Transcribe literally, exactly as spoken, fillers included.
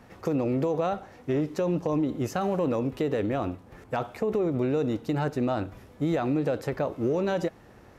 그 농도가 일정 범위 이상으로 넘게 되면 약효도 물론 있긴 하지만 이 약물 자체가 원하지